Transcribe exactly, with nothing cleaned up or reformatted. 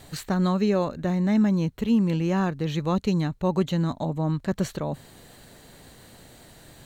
ustanovio da je najmanje tri milijarde životinja pogođeno ovom katastrofom.